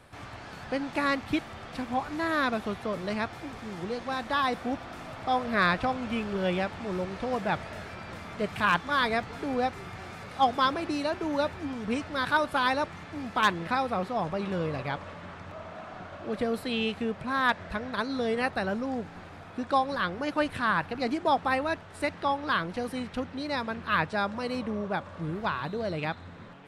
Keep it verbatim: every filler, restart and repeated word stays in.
เป็นการคิดเฉพาะหน้าแบบสดๆเลยครับโอ้โหเรียกว่าได้ปุ๊บต้องหาช่องยิงเลยครับหมดลงโทษแบบเด็ดขาดมากครับดูครับออกมาไม่ดีแล้วดูครับพลิกมาเข้าซ้ายแล้วปั่นเข้าเสาสองไปเลยแหละครับโอเชลซีคือพลาดทั้งนั้นเลยนะแต่ละลูกคือกองหลังไม่ค่อยขาดครับอย่างที่บอกไปว่าเซตกองหลังเชลซีชุดนี้เนี่ยมันอาจจะไม่ได้ดูแบบหวือหวาด้วยเลยครับ